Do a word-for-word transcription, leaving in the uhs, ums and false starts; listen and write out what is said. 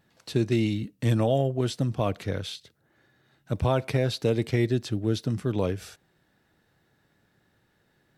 to the In All Wisdom podcast, a podcast dedicated to wisdom for life.